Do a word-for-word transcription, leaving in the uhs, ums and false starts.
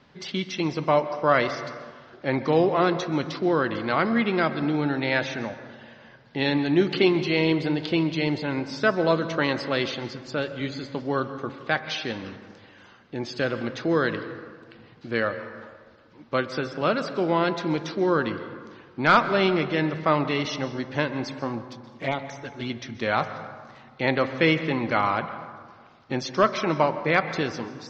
teachings about Christ and go on to maturity. Now, I'm reading out the New International. In the New King James and the King James and several other translations, it uses the word perfection instead of maturity there. But it says, let us go on to maturity, not laying again the foundation of repentance from acts that lead to death, and of faith in God, instruction about baptisms